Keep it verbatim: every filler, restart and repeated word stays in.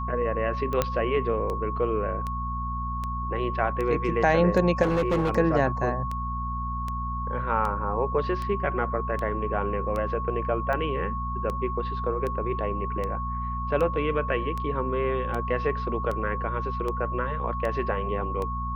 अरे यार ऐसी दोस्त चाहिए जो बिल्कुल नहीं चाहते हुए भी ले चले। टाइम तो निकलने पे निकल जाता है। हाँ हाँ वो कोशिश ही करना पड़ता है टाइम निकालने को, वैसे तो निकलता नहीं है, जब भी कोशिश करोगे तभी टाइम निकलेगा। चलो तो ये बताइए कि हमें कैसे शुरू करना है, कहाँ से शुरू करना है और कैसे जाएंगे हम लोग?